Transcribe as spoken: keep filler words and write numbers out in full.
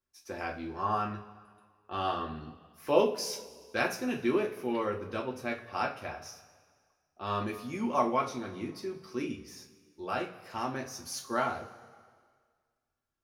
to have you on. Um, folks, that's going to do it for the Double Tech podcast. Um, if you are watching on YouTube, please like, comment, subscribe.